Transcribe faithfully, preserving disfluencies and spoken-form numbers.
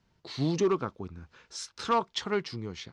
구조를 갖고 있는 스트럭처를 중요시합니다.